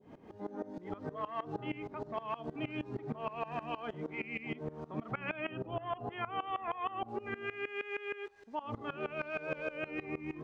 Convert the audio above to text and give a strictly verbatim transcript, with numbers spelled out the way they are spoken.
Miroslatica sapnici son rebel tuo chiapni, vorrei